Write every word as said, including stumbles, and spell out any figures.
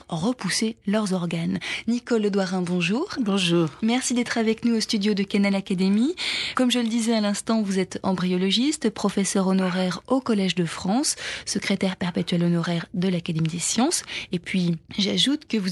repousser leurs organes. Nicole Ledouarin, bonjour. Bonjour. Merci d'être avec nous au studio de Canal Académie. Comme je le disais à l'instant, vous êtes embryologiste, professeur honoraire au Collège de France, secrétaire perpétuel honoraire de l'Académie des sciences. Et puis, j'ajoute que vous